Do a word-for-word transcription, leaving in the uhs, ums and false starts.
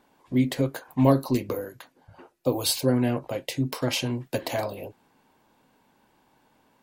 retook Markkleeberg, but was thrown out by two Prussian battalion.